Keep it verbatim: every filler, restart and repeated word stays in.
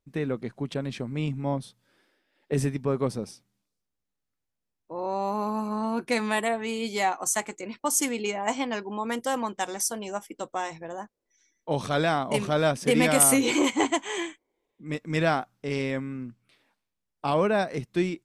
lo que escuchan ellos mismos, ese tipo de cosas. Oh, qué maravilla. O sea que tienes posibilidades en algún momento de montarle sonido a Fito Páez, ¿verdad? Ojalá, Dim- ojalá, Dime que sería... sí. Mi- Mirá, em, ahora estoy